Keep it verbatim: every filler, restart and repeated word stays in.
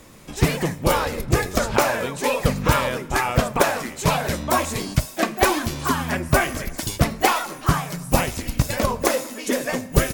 The werewolves howling, the vampires biting, biting and biting and biting, vampires biting. They're with me, they're with me.